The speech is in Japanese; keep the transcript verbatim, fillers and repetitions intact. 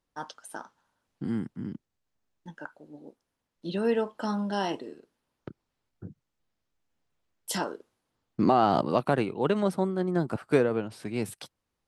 なとかさ、うんうん、なんかこういろいろ考えるちゃう。まあわかるよ。俺もそんなになんか服選ぶのすげえ好きっ